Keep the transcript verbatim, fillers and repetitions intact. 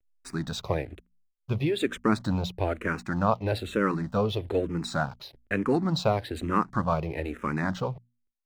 disclaimed. The views expressed in this podcast are not necessarily those of Goldman Sachs, and Goldman Sachs is not providing any financial,